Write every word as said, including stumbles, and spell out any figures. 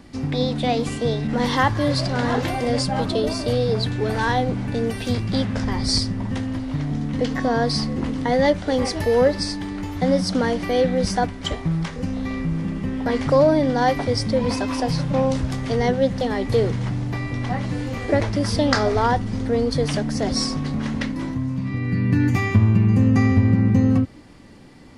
B J C. My happiest time in this B J C is when I'm in P E class, because I like playing sports and it's my favorite subject. My goal in life is to be successful in everything I do. Practicing a lot brings you success.